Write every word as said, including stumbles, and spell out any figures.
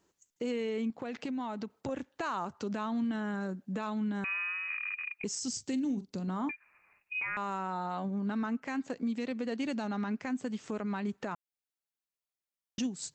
eh, in qualche modo portato da un, da un e sostenuto, no? Da una mancanza, mi verrebbe da dire da una mancanza di formalità. Giusto.